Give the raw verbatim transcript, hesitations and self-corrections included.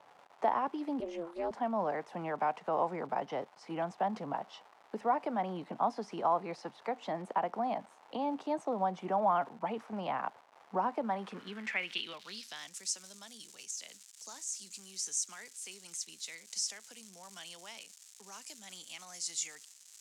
The app even gives you real-time alerts when you're about to go over your budget, so you don't spend too much. With Rocket Money, you can also see all of your subscriptions at a glance and cancel the ones you don't want right from the app. Rocket Money can even try to get you a refund for some of the money you wasted. Plus, you can use the Smart Savings feature to start putting more money away. Rocket Money analyzes your